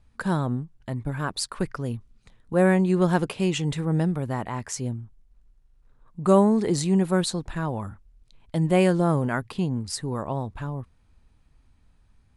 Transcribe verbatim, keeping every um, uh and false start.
Come, and perhaps quickly, wherein you will have occasion to remember that axiom. Gold is universal power, and they alone are kings who are all powerful.